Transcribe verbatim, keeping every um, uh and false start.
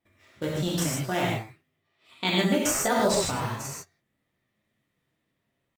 with Team Sinclair. And the mixed doubles trials